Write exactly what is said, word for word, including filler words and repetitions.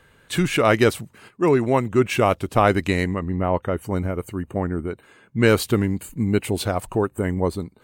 two shot, I guess, really one good shot to tie the game. I mean, Malachi Flynn had a three-pointer that missed. I mean, Mitchell's half-court thing wasn't